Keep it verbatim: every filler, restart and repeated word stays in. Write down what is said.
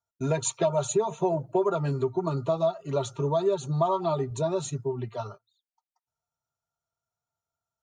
L'excavació fou pobrament documentada i les troballes mal analitzades i publicades.